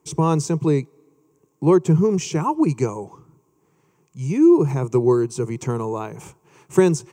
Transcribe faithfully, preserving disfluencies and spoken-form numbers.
respond simply, Lord, to whom shall we go? You have the words of eternal life. Friends,